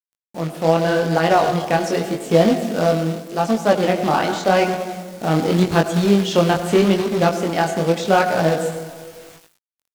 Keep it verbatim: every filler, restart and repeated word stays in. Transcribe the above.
und vorne leider auch nicht ganz so effizient. Ähm, lass uns da direkt mal einsteigen ähm, in die Partie. Schon nach zehn Minuten gab es den ersten Rückschlag, als